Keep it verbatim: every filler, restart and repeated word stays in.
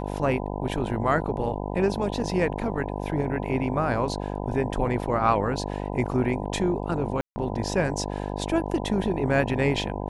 flight, which was remarkable inasmuch as he had covered three hundred eighty miles within twenty-four hours, including two unavoidable descents, struck the Teuton imagination,